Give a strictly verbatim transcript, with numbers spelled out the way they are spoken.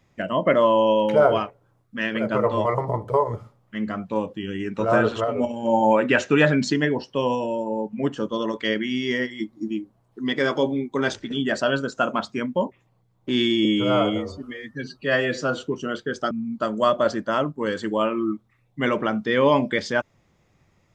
Ya no, pero Claro, guau, me, me eh, pero encantó. mola un montón. Me encantó, tío. Y Claro, entonces es claro. como. Y Asturias en sí me gustó mucho todo lo que vi eh, y, y me he quedado con, con la espinilla, ¿sabes? De estar más tiempo. Y si Claro. me dices que hay esas excursiones que están tan guapas y tal, pues igual me lo planteo, aunque sea